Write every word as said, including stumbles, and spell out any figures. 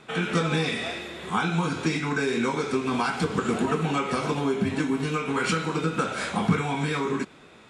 തന്നെ ആത്മഹത്യയിലൂടെ ലോകത്തിൽ നിന്ന് മാറ്റപ്പെട്ട് കുടുംബങ്ങൾ തകർന്നുപോയി, പിഞ്ചു കുഞ്ഞുങ്ങൾക്ക് വിഷം കൊടുത്തിട്ട് അപ്പനും അമ്മയും അവരോട്